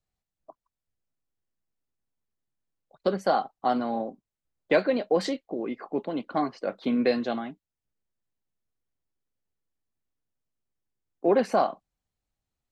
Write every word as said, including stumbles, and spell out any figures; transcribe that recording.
それさ、あの、逆におしっこを行くことに関しては勤勉じゃない？俺さ、